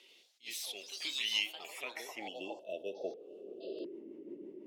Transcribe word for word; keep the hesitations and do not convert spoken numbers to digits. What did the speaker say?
Ils sont publiés en fac-similé avec